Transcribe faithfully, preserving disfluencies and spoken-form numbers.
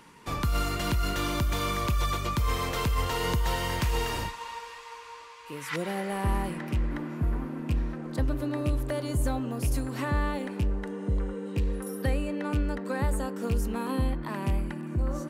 Here's what I like. Jumping from a roof that is almost too high. Laying on the grass, I close my eyes.